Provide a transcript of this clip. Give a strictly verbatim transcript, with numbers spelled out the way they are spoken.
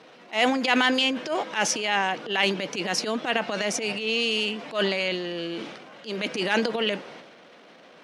Es un llamamiento hacia la investigación para poder seguir con el, investigando con el